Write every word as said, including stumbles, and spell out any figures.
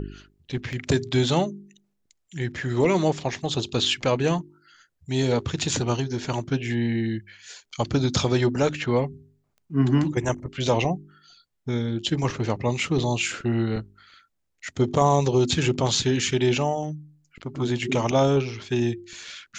depuis peut-être deux ans. Et puis voilà, moi franchement ça se passe super bien. Mais euh, après, tu sais, ça m'arrive de faire un peu du un peu de travail au black, tu vois, pour Mhm. gagner un peu plus d'argent. Euh, tu sais, moi je peux faire plein de choses, hein. Je peux, je peux peindre, tu sais, je peins chez chez les gens, je peux poser du Ok. carrelage, je fais, je